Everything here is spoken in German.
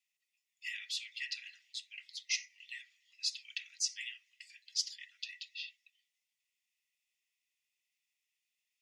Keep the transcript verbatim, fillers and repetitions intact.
Er absolvierte eine Ausbildung zum Sportlehrer und ist heute als Ringer und Fitnesstrainer tätig.